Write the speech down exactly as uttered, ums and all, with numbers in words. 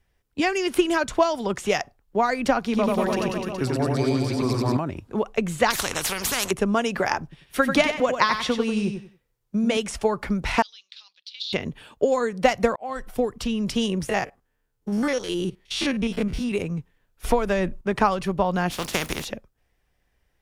You haven't even seen how twelve looks yet. Why are you talking Keep about fourteen? Because more games equals more money. Well, exactly. That's what I'm saying. It's a money grab. Forget, Forget what, what actually, actually makes for compelling competition, or that there aren't fourteen teams that really should be competing for the, the college football national championship.